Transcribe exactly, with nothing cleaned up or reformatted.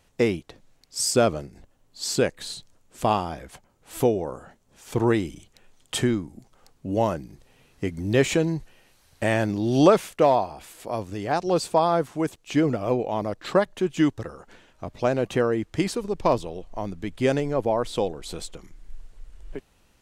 eight, seven, six, five, four, three, two, one. Ignition and liftoff of the Atlas five with Juno on a trek to Jupiter, a planetary piece of the puzzle on the beginning of our solar system.